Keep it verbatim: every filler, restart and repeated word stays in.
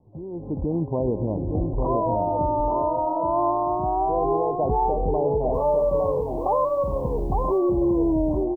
Here's the gameplay of him. Gameplay of him. There it is. I checked my head.